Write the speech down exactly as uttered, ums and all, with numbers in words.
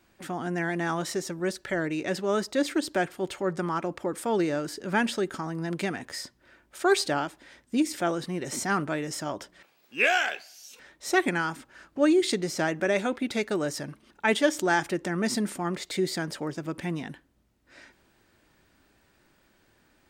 in their analysis of risk parity, as well as disrespectful toward the model portfolios, eventually calling them gimmicks. First off, these fellows need a soundbite assault. Yes! Second off, well, you should decide, but I hope you take a listen. I just laughed at their misinformed two cents worth of opinion.